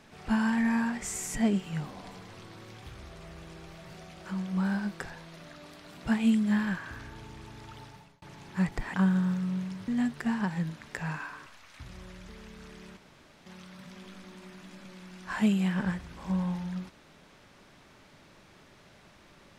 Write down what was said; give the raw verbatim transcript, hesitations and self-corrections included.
para sa iyo ang magpahinga at ang lagaan ka. Hayaan mong